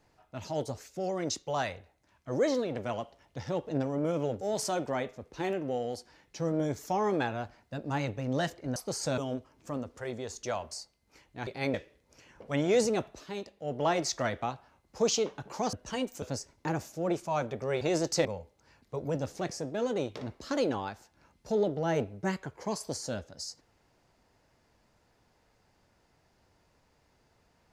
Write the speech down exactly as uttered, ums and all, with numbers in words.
that holds a four inch blade, originally developed to help in the removal of, also great for painted walls to remove foreign matter that may have been left in the film from the previous jobs. Now, when you're using a paint or blade scraper, push it across the paint surface at a forty-five degree. Here's a tip, but with the flexibility in a putty knife, pull the blade back across the surface.